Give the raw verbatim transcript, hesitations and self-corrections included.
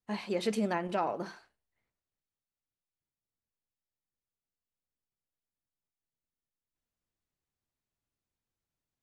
哎，也是挺难找的。